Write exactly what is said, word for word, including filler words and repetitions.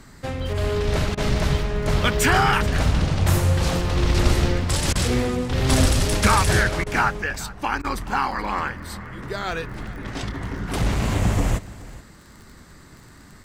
Attack! Goddard, we got this. Find those power lines. You got it.